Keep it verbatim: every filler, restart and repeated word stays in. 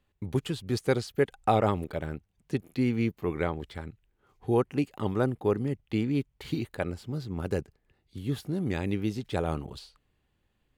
بہٕ چھس بسترس پیٹھ آرام کران تہٕ ٹی وی پروگرام وٕچھان۔ ہوٹلٕکۍ عملن کوٚر مےٚ ٹی وی ٹھیک کرنس منٛز مدد یس نہٕ میانہ وز چلان اوس۔